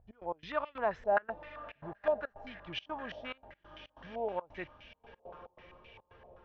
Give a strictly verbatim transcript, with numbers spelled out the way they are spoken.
sur Jérôme Lassalle, le fantastique chevauché pour cette